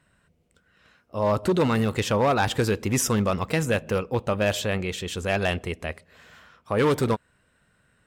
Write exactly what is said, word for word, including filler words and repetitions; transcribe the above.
A tudományok és a vallás közötti viszonyban a kezdettől ott a versengés és az ellentétek. Ha jól tudom,